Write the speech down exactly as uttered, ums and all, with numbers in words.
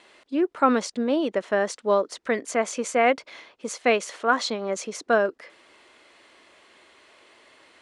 "You promised me the first waltz, Princess," he said, his face flushing as he spoke.